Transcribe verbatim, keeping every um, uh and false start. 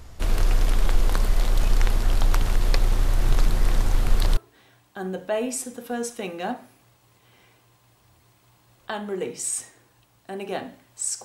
And the base of the first finger, and release. And again, squeeze.